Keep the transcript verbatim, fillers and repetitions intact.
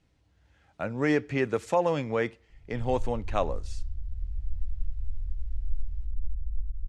and reappeared the following week in Hawthorn colours.